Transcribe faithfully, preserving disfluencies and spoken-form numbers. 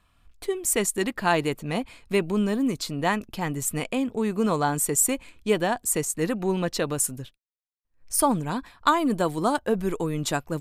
Tüm sesleri kaydetme ve bunların içinden kendisine en uygun olan sesi ya da sesleri bulma çabasıdır. Sonra aynı davula öbür oyuncakla